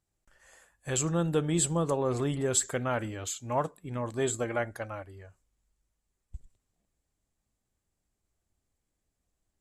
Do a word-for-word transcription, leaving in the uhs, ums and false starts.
És un endemisme de les Illes Canàries, nord i nord-est de Gran Canària.